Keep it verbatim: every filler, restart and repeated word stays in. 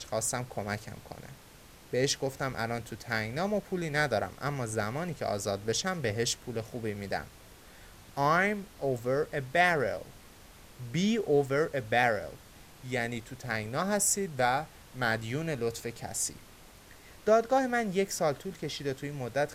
خواستم کمکم کنه. بهش گفتم الان تو تنگنام و پولی ندارم، اما زمانی که آزاد بشم بهش پول خوبی میدم. I'm over a barrel. Be over a barrel یعنی تو تنگنا هستید و مدیون لطف کسی. دادگاه من یک سال طول کشید و توی مدت